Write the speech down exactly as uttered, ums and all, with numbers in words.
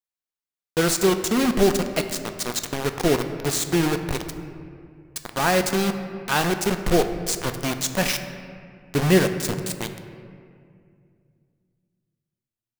There are still two important excellences to be recorded in the sphere of painting: variety and its importance of the expression, the mirror, so to speak.